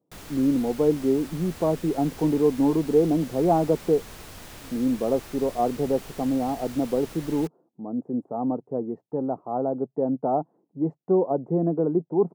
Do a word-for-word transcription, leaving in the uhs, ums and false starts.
ನೀನು ಮೊಬೈಲ್ಗೆ ಈ ಪಾಟಿ ಅಂಟ್ಕೊಂಡಿರೋದು ನೋಡಿದ್ರೆ ನಂಗೆ ಭಯ ಆಗತ್ತೆ. ನೀನು ಬಳಸ್ತಿರೋ ಅರ್ಧದಷ್ಟು ಸಮಯ ಅದನ್ನ ಬಳಸಿದ್ರು ಮನಸ್ಸಿನ ಸಾಮರ್ಥ್ಯ ಎಷ್ಟೆಲ್ಲ ಹಾಳಾಗುತ್ತೆ ಅಂತ ಎಷ್ಟೋ ಅಧ್ಯಯನಗಳಲ್ಲಿ ತೋರಿಸ್ಕೊಟ್ಟಿದೆ.